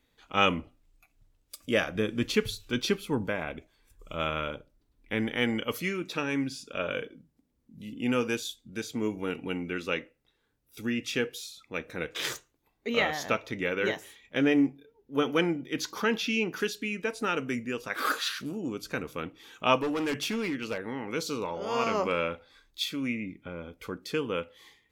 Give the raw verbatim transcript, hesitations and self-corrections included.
Um, yeah, the the chips the chips were bad, uh, and and a few times, uh, you, you know this this move when when there's like three chips like kind of yeah. uh, stuck together, yes. and then. When when it's crunchy and crispy, that's not a big deal. It's like, ooh, it's kind of fun. Uh, but when they're chewy, you're just like, mm, this is a lot oh. of uh, chewy uh, tortilla.